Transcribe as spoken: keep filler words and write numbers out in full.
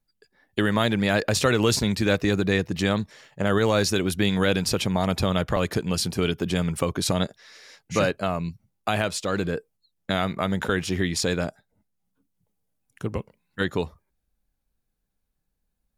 it reminded me, I, I started listening to that the other day at the gym, and I realized that it was being read in such a monotone, I probably couldn't listen to it at the gym and focus on it. Sure. But um, I have started it. And I'm, I'm encouraged to hear you say that. Good book. Very cool.